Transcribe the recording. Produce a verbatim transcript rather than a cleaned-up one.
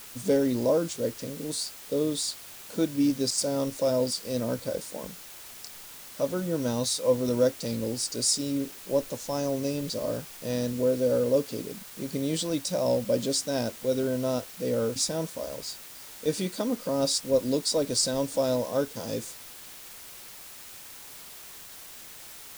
very large rectangles, those could be the sound files in archive form. Hover your mouse over the rectangles to see what the file names are and where they are located. You can usually tell by just that whether or not they are sound files. If you come across what looks like a sound file archive,